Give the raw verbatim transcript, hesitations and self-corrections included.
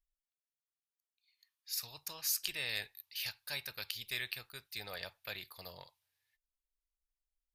相当好きでひゃっかいとか聴いてる曲っていうのはやっぱりこの